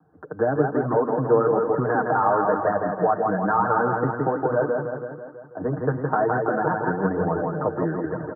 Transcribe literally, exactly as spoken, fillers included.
That was the most enjoyable two and a half hours I've had watching a non-Olympic sport. I think since Tiger the Masters when he won a couple years ago.